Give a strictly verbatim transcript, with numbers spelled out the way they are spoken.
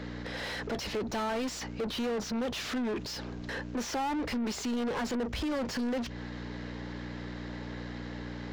but if it dies, it yields much fruit. The psalm can be seen as an appeal to live